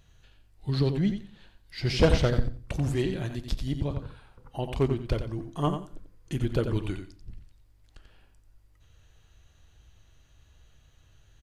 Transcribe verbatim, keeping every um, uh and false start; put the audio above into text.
Aujourd'hui, je cherche à trouver un équilibre entre le tableau un et le tableau deux.